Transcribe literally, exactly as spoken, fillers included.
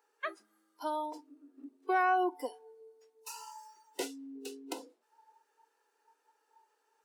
Poem broken.